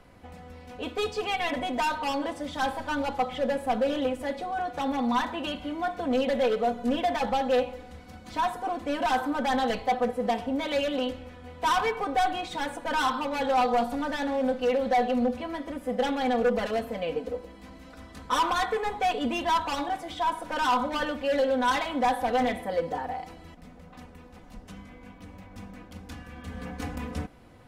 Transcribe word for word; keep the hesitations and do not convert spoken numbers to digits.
ಇತ್ತೀಚೆಗೆ ನಡೆದಿದ್ದ ಕಾಂಗ್ರೆಸ್ ಶಾಸಕಾಂಗ ಪಕ್ಷದ ಸಭೆಯಲ್ಲಿ ಸಚಿವರು ತಮ್ಮ ಮಾತಿಗೆ ಕಿಮ್ಮತ್ತು ನೀಡದ ನೀಡದ ಬಗ್ಗೆ ಶಾಸಕರು ತೀವ್ರ ಅಸಮಾಧಾನ ವ್ಯಕ್ತಪಡಿಸಿದ ಹಿನ್ನೆಲೆಯಲ್ಲಿ ತಾವೇ ಖುದ್ದಾಗಿ ಶಾಸಕರ ಅಹವಾಲು ಹಾಗೂ ಅಸಮಾಧಾನವನ್ನು ಕೇಳುವುದಾಗಿ ಮುಖ್ಯಮಂತ್ರಿ ಸಿದ್ದರಾಮಯ್ಯನವರು ಭರವಸೆ ನೀಡಿದರು. ಆ ಮಾತಿನಂತೆ ಇದೀಗ ಕಾಂಗ್ರೆಸ್ ಶಾಸಕರ ಅಹವಾಲು ಕೇಳಲು ನಾಳೆಯಿಂದ ಸಭೆ ನಡೆಸಲಿದ್ದಾರೆ.